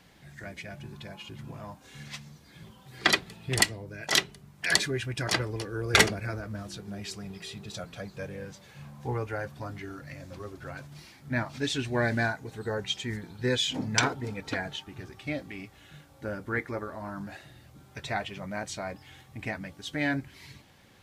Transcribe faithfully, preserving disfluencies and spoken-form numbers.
Drive shaft is attached as well. Here's all that actuation we talked about a little earlier about how that mounts up nicely, and you can see just how tight that is. Four-wheel drive plunger and the robo drive. Now, this is where I'm at with regards to this not being attached, because it can't be. The brake lever arm attaches on that side and can't make the span.